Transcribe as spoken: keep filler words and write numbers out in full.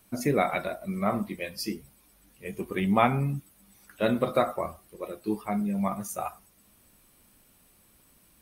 Pancasila ada enam dimensi, yaitu beriman dan bertakwa kepada Tuhan Yang Maha Esa.